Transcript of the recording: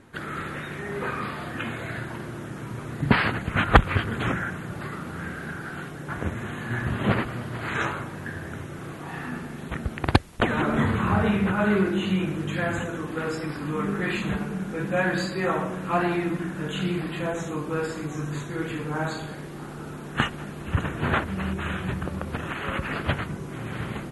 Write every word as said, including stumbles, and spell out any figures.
How do you, how do you achieve the transcendental blessings of Lord Krishna? But better still, how do you achieve the transcendental blessings of the spiritual master?